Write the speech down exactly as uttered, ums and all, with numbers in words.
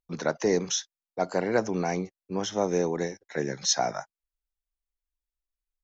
contratemps, la carrera d'un any no es va veure rellançada.